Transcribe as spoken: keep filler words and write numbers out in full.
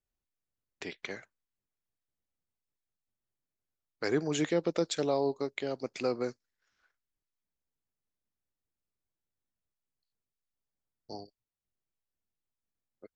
ठीक है। अरे मुझे क्या पता चला होगा, क्या मतलब है। हम्म,